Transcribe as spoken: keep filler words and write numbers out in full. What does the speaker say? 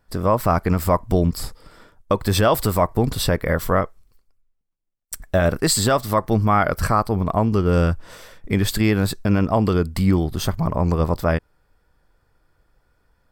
Terwijl vaak in een vakbond, ook dezelfde vakbond, de SAG-AFTRA, uh, dat is dezelfde vakbond, maar het gaat om een andere industrie en een andere deal. Dus zeg maar een andere wat wij